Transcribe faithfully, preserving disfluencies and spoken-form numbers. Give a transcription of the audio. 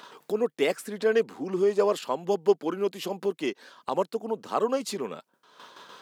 কোনো ট্যাক্স রিটার্নে ভুল হয়ে যাওয়ার সম্ভাব্য পরিণতি সম্পর্কে আমার তো কোনো ধারণাই ছিল না।